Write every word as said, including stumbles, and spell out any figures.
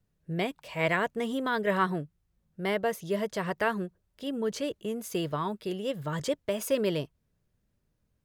मैं खैरात नहीं मांग रहा हूँ। मैं बस यह चाहता हूँ कि मुझे इन सेवाओं के लिए वाजिब पैसे मिलें।